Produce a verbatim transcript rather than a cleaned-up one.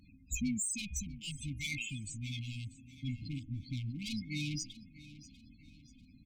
two sets of observations that are important here. One is